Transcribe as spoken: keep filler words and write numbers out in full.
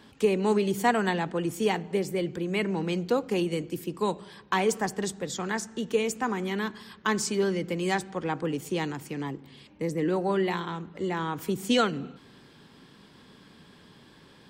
que movilizaron a la policía desde el primer momento, que identificó a estas tres personas y que esta mañana han sido detenidas por la Policía Nacional. Desde luego, la, la afición